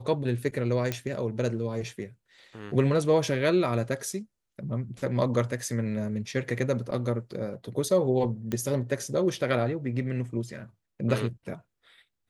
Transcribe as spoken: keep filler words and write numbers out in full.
تقبل الفكره اللي هو عايش فيها او البلد اللي هو عايش فيها. مم. وبالمناسبه هو شغال على تاكسي، تمام، مأجر تاكسي من من شركه كده بتأجر آه، توكوسا، وهو بيستخدم التاكسي ده ويشتغل عليه وبيجيب منه فلوس، يعني الدخل مم. بتاعه.